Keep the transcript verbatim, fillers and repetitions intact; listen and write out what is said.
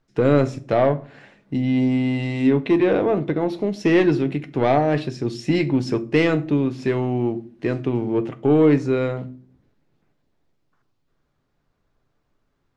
distância e tal. E eu queria, mano, pegar uns conselhos, ver o que que tu acha, se eu sigo, se eu tento, se eu tento outra coisa.